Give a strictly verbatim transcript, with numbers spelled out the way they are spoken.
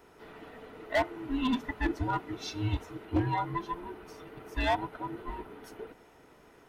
Athletes get to appreciate the measurements, it's a content.